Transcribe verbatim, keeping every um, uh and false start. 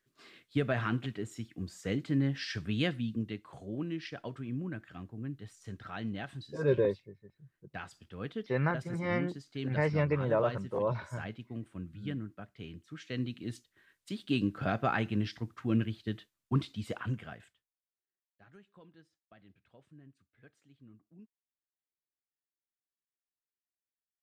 Hierbei handelt es sich um seltene, schwerwiegende, chronische Autoimmunerkrankungen des zentralen Nervensystems. Das bedeutet, dass das Immunsystem, das normalerweise für die Beseitigung von Viren und Bakterien zuständig ist, sich gegen körpereigene Strukturen richtet und diese angreift. Dadurch kommt es bei den Betroffenen zu plötzlichen und un